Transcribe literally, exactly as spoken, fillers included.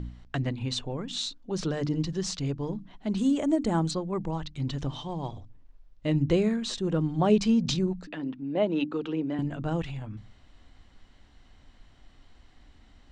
And then his horse was led into the stable, and he and the damsel were brought into the hall. And there stood a mighty duke and many goodly men about him.